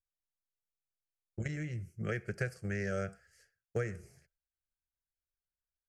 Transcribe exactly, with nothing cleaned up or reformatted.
Oui, oui, oui, peut-être, mais euh, oui,